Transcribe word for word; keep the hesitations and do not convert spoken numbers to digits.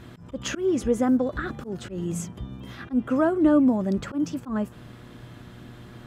The trees resemble apple trees and grow no more than twenty-five